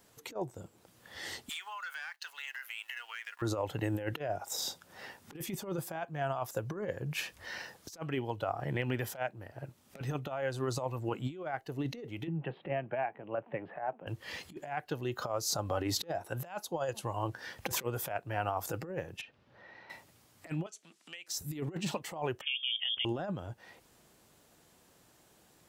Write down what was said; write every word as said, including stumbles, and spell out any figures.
killed them. You won't have actively intervened in a way that resulted in their deaths. But if you throw the fat man off the bridge, somebody will die, namely the fat man, but he'll die as a result of what you actively did. You didn't just stand back and let things happen. You actively caused somebody's death. And that's why it's wrong to throw the fat man off the bridge. And what makes the original trolley dilemma